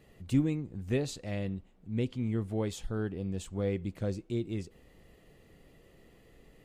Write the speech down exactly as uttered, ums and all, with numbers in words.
doing this and making your voice heard in this way, because it is